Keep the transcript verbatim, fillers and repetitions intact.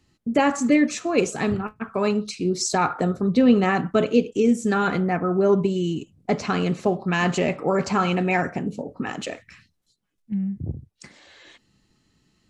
that's their choice. I'm not going to stop them from doing that, but it is not and never will be Italian folk magic or Italian American folk magic. Mm.